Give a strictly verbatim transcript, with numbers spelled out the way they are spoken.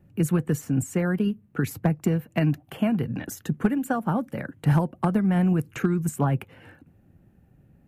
is with the sincerity, perspective, and candidness to put himself out there to help other men with truths like,